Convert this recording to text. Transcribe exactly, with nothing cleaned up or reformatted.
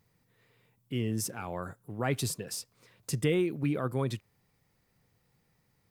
is our righteousness. Today, we are going to